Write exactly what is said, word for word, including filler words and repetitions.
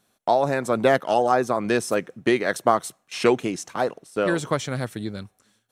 all hands on deck, all eyes on this like big Xbox showcase title. So here's a question I have for you then.